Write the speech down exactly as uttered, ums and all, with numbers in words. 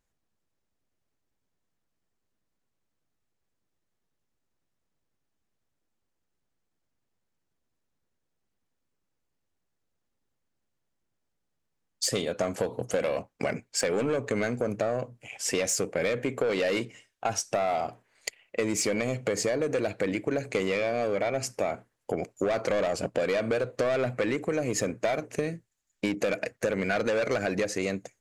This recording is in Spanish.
Sí, yo tampoco, pero bueno, según lo que me han contado, eh, sí es súper épico y hay hasta ediciones especiales de las películas que llegan a durar hasta como cuatro horas. O sea, podrías ver todas las películas y sentarte y ter- terminar de verlas al día siguiente.